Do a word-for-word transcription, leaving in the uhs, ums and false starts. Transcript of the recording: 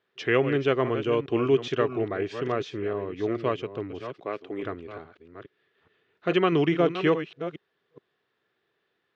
죄 없는 자가 먼저 돌로 치라고 말씀하시며 용서하셨던 모습과 동일합니다. 하지만 우리가 기억